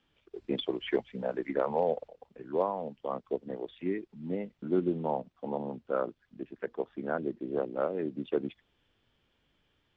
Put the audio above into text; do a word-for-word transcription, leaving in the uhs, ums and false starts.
une solution finale. Évidemment, les lois, on peut encore négocier, mais l'élément fondamental de cet accord final est déjà là et déjà discuté.